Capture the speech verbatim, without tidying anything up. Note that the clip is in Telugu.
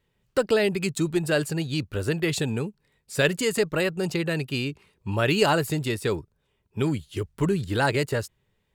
కొత్త క్లయింట్కి చూపించాల్సిన ఈ ప్రెజెంటేషన్ను సరిచేసే ప్రయత్నం చేయడానికి మరీ ఆలస్యం చేసావు. నువ్వు ఎప్పుడూ ఇలాగే చేస్తావు.